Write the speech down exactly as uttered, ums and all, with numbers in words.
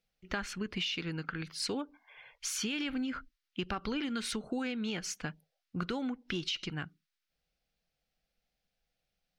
таз вытащили на крыльцо, сели в них и поплыли на сухое место, к дому Печкина.